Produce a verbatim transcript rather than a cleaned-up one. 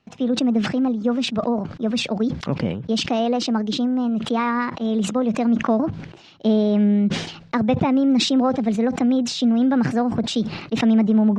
פעילות שמדווחים על יובש בעור, יובש עורי. אוקיי. יש כאלה שמרגישים נטייה לסבול יותר מקור. הרבה פעמים נשים רואות, אבל זה לא תמיד, שינויים במחזור החודשי. לפעמים הדימום